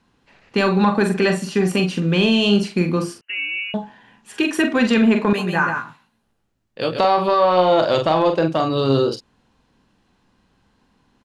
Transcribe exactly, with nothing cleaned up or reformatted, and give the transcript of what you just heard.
Tem alguma coisa que ele assistiu recentemente, que gostou? O que, que você podia me recomendar? Eu tava, eu tava tentando